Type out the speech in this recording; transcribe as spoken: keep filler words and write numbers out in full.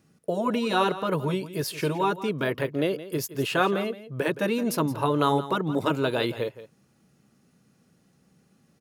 ODR पर हुई इस शुरुआती बैठक ने इस दिशा में बेहतरीन संभावनाओं पर मुहर लगाई है।